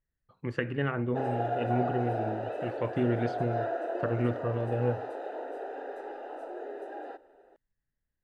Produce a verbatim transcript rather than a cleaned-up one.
مسجلين عندهم المجرم الخطير اللي اسمه ترنت رونالدو.